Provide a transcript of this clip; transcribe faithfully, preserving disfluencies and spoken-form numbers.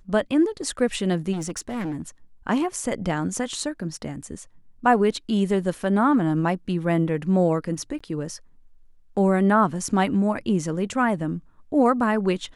But in the description of these experiments, I have set down such circumstances by which either the phenomena might be rendered more conspicuous, or a novice might more easily try them, or by which